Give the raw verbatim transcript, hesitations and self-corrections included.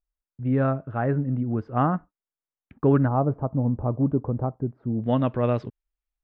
Wir reisen in die U S A. Golden Harvest hat noch ein paar gute Kontakte zu Warner Brothers